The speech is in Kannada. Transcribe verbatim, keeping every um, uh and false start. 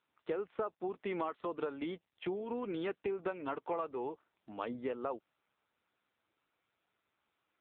ಕೆಲಸ ಪೂರ್ತಿ ಮಾಡಿಸೋದ್ರಲ್ಲಿ ಚೂರು ನಿಯತ್ತಿಲ್ದಂಗೆ ನಡ್ಕೊಳ್ಳೋದು ಮೈಯೆಲ್ಲ